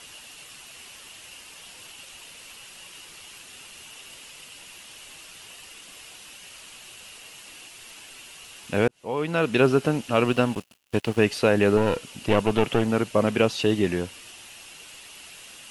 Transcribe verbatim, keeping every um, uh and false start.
Evet, o oyunlar biraz zaten harbiden bu Path of Exile ya da Diablo dört oyunları bana biraz şey geliyor.